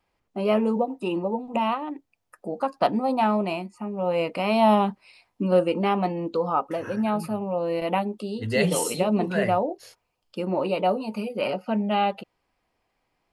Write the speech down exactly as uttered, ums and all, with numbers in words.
là giao lưu bóng chuyền và bóng đá của các tỉnh với nhau nè, xong rồi cái à, người Việt Nam mình tụ họp lại với nhau, xong rồi đăng ký Thì chia để đội đó xíu mình thi về. đấu, kiểu mỗi giải đấu như thế sẽ phân ra